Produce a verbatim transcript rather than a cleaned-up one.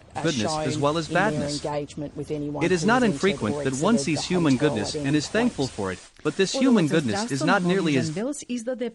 goodness as well as badness. It is not infrequent that one sees human goodness and is thankful for it, but this human goodness is not nearly as